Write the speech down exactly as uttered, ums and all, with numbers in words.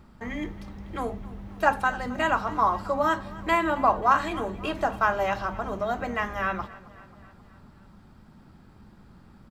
หนูจัดฟันเลยไม่ได้หรอคะหมอคือว่าแม่มาบอกว่าให้หนูรีบจัดฟันเลยอะค่ะเพราะหนูต้องไปเป็นนางงามอะ